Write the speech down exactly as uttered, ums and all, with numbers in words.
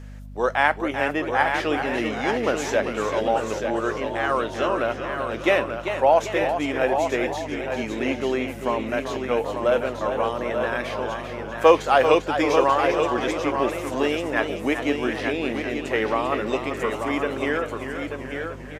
were apprehended actually in the Yuma sector along the border in Arizona. Again, crossed into the United States illegally from Mexico, eleven Iranian nationals. Folks, I hope that these Iranians were just people fleeing that wicked regime in Tehran and looking for freedom here.